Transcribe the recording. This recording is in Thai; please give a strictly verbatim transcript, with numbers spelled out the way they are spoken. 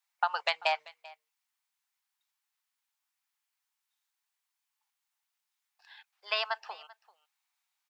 ปลาหมึกแบนๆเลมันถุง